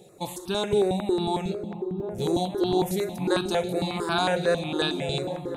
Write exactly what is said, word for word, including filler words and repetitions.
تفتنون ذوقوا فتنتكم هذا الذي